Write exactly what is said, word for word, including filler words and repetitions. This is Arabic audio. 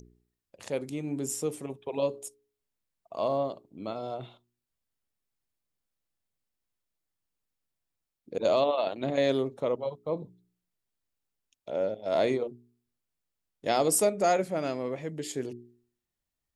خارجين بالصفر بطولات. اه ما اه نهائي الكاراباو كاب. آه ايوه. يعني بس انت عارف انا ما بحبش